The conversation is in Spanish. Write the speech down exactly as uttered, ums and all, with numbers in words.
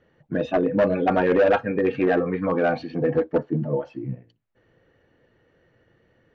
Me sale, bueno, la mayoría de la gente elegiría lo mismo, que dan sesenta y tres por ciento, algo así.